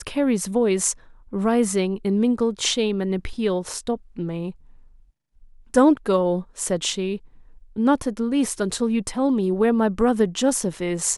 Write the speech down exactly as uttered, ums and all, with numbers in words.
Carrie's voice, rising in mingled shame and appeal, stopped me. "Don't go," said she. "Not at least until you tell me where my brother Joseph is."